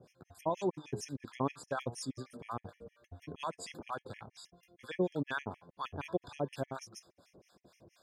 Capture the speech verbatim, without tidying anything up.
Following this in the Going South Season nine from Odyssey Podcasts, available now on Apple Podcasts,